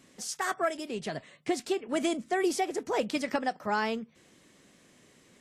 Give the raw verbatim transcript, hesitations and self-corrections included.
Stop running into each other. Because kid, within thirty seconds of playing, kids are coming up crying.